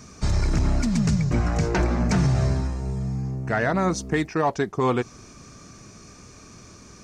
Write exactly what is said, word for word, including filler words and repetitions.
Guyana's Patriotic Coalition